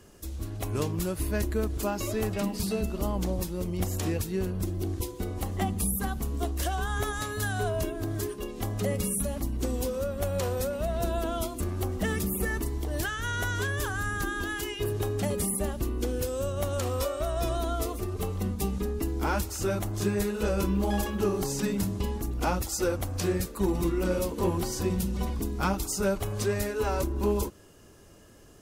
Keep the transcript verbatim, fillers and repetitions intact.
L'homme ne fait que passer dans ce grand monde mystérieux. Except the color, except the world, except life, except love. Acceptez le monde aussi, acceptez couleur aussi, acceptez la peau.